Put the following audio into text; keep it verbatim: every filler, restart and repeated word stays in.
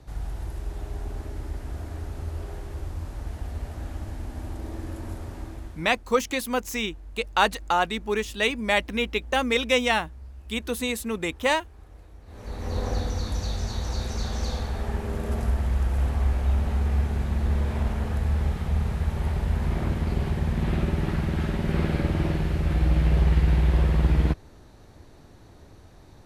ਮੈਂ ਖੁਸ਼ਕਿਸਮਤ ਸੀ ਕਿ ਅੱਜ "ਆਦਿਪੁਰਸ਼" ਲਈ ਮੈਟਨੀ ਟਿਕਟਾਂ ਮਿਲ ਗਈਆਂ। ਕੀ ਤੁਸੀਂ ਇਸ ਨੂੰ ਦੇਖਿਆ?